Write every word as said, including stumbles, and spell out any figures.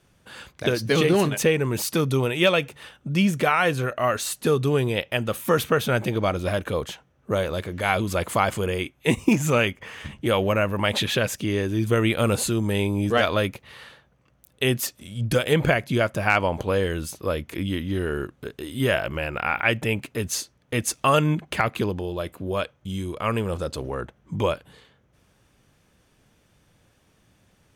The still Jason doing it. Tatum is still doing it. Yeah, like these guys are, are still doing it. And the first person I think about is a head coach, right? Like a guy who's like five foot eight. And he's like, you know, whatever Mike Krzyzewski is. He's very unassuming. He's right. got like, it's the impact you have to have on players. Like you're, you're yeah, man. I, I think it's it's uncalculable. Like what you, I don't even know if that's a word, but